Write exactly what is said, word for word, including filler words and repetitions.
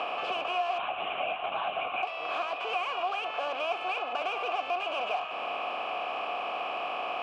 हाथी है वो एक रेस में बड़े से गड्ढे में गिर गया।